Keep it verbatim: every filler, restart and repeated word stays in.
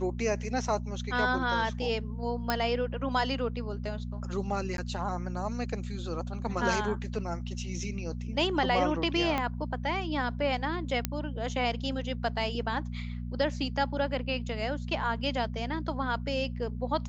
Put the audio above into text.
रोटी आती है ना साथ में उसके, क्या हाँ बोलते हैं हाँ आती उसको? है वो, मलाई रोटी, रुमाली रोटी बोलते हैं उसको। रुमाली, अच्छा हाँ, मैं नाम में कंफ्यूज हो रहा था, उनका मलाई हाँ, रोटी तो नाम की चीज ही नहीं होती, नहीं मलाई रुमाल रोटी भी रोटी है, हाँ। आपको पता है यहाँ पे है ना, जयपुर शहर की मुझे पता है ये बात। उधर सीतापुरा करके एक जगह है, उसके आगे जाते हैं ना तो वहां पे एक बहुत